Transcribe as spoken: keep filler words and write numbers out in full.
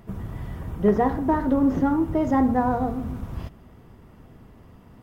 de Zarbardon Sant'Esanna.